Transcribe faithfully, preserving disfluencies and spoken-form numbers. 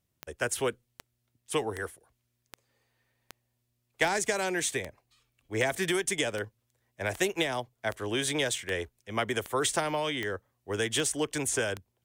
Like, that's what, that's what we're here for. Guys got to understand, we have to do it together. And I think now, after losing yesterday, it might be the first time all year where they just looked and said,